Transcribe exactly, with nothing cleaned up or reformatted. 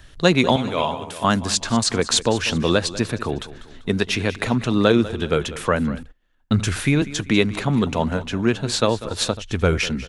Lady Ongar would find this task of expulsion the less difficult in that she had come to loathe her devoted friend, and to feel it to be incumbent on her to rid herself of such devotion.